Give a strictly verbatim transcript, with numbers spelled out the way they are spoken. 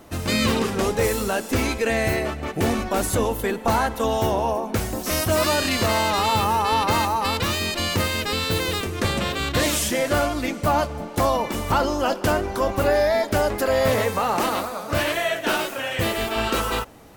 L'urlo della tigre, un passo felpato, stava arrivando. Esce dall'impatto, all'attacco preda trema.